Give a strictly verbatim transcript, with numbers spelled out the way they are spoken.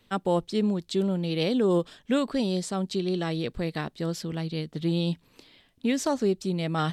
အပေါ်ပြစ်မှုကျူးလွန်နေတယ်လို့လူအခွင့်အရေးစောင့်ကြည့်လေ့လာရေးအဖွဲ့ကပြောဆိုလိုက်တဲ့သတင်းNew South Wales ပြည်နယ်မှာ